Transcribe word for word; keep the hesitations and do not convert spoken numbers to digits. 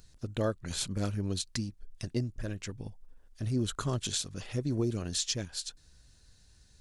The darkness about him was deep and impenetrable, and he was conscious of a heavy weight on his chest.